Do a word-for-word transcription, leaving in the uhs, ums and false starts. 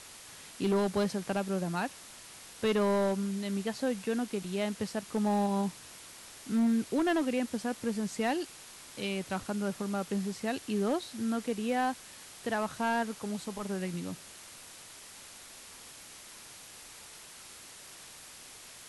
y luego puedes saltar a programar. Pero en mi caso yo no quería empezar como... Una, no quería empezar presencial, eh, trabajando de forma presencial, y dos, no quería trabajar como soporte técnico.